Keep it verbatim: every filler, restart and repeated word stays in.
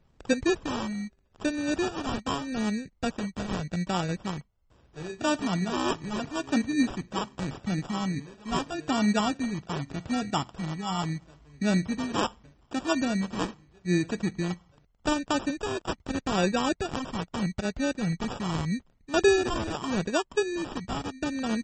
คุณผู้ฟังจะมีเรื่องอะไรบ้างนั้นไปฟังกันอ่านกันได้เลยค่ะเราถามว่าแล้วถ้าคนที่มีสิทธิ์รับเอกเพนชั่นแล้วต้องการย้ายไปอยู่ต่างประเทศดับถาวรเงินที่ได้รับจะเท่าเดิมนะคะหรือจะถูกลดการตัดสินใจตัดกระต่ายย้ายไปอาศัยต่างประเทศอย่างที่สามมาดูรายละเอียดและคุณมีสิทธิ์ได้รับดำเนิน